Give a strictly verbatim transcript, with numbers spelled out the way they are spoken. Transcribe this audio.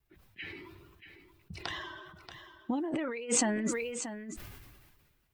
One of the reasons reasons